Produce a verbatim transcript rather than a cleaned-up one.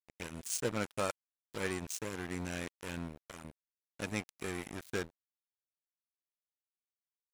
and seven o'clock Friday and Saturday night, and um, I think uh, you said